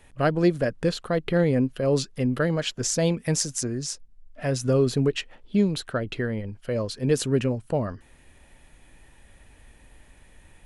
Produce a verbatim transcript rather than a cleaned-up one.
But I believe that this criterion fails in very much the same instances as those in which Hume's criterion fails in its original form.